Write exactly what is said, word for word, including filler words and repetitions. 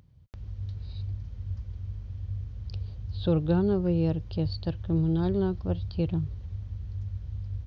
сурганова и оркестр коммунальная квартира